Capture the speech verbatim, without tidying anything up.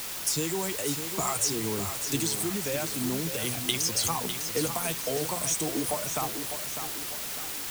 Takeaway er ikke bare takeaway. Det kan selvfølgelig være, at du nogle dage har ekstra travlt, eller bare ikke orker at stå urørt sammen.